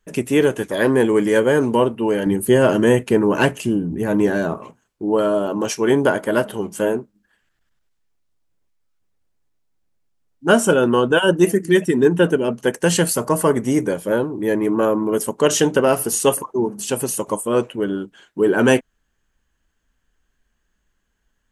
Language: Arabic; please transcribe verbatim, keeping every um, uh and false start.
كتيرة تتعمل، واليابان برضو يعني فيها أماكن وأكل يعني، آه، ومشهورين بأكلاتهم، فاهم؟ مثلا ما هو ده دي فكرتي، إن أنت تبقى بتكتشف ثقافة جديدة، فاهم؟ يعني ما ما بتفكرش أنت بقى في السفر واكتشاف الثقافات وال... والأماكن.